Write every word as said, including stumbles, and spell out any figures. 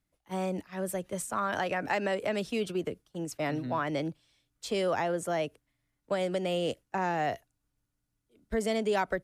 And I was like, this song, like, I'm I'm a, I'm a huge We the Kings fan, mm-hmm. one. And two, I was like, when when they uh, presented the opportunity,